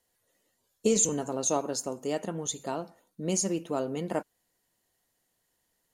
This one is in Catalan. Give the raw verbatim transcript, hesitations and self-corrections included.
És una de les obres del teatre musical més habitualment representades.